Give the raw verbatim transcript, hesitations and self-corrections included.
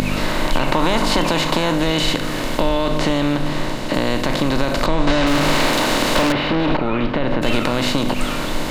Powiedzcie coś kiedyś o tym e, takim dodatkowym pomyślniku, literce takiej pomyślniku.